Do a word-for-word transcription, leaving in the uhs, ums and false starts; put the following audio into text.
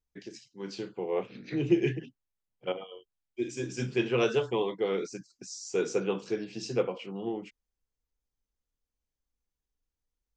Qu'est-ce qui te motive pour... euh, euh, c'est c'est- c'est très dur à dire quand, quand c'est- ça, ça devient très difficile à partir du moment où tu...